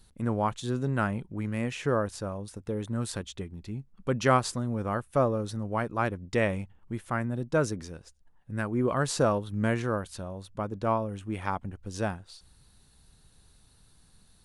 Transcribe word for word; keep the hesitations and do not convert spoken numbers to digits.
In the watches of the night we may assure ourselves that there is no such dignity, but jostling with our fellows in the white light of day, we find that it does exist, and that we ourselves measure ourselves by the dollars we happen to possess.